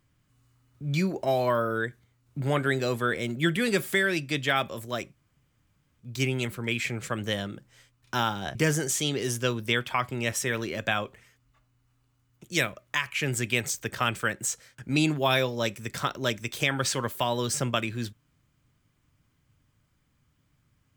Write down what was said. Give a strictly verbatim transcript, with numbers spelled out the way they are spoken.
you are wandering over and you're doing a fairly good job of like getting information from them. Uh, doesn't seem as though they're talking necessarily about, you know, actions against the conference. Meanwhile, like the co- like the camera sort of follows somebody who's